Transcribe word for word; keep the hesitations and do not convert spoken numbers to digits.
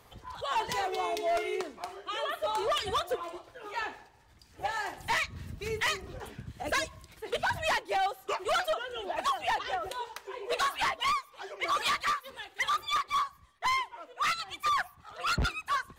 God, you want to? Yes. Yes. Eh. Eh. Because we are girls. You want to? Because we are girls. Because we are girls. Because we are girls. Because we are girls. Hey, why you beat us? Why you beat us?